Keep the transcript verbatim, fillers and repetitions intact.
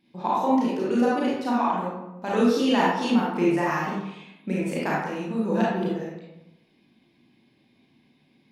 Họ không thể tự đưa ra quyết định cho họ được. Và đôi khi là khi mà về già thì mình sẽ cảm thấy hơi hối hận vì điều đấy.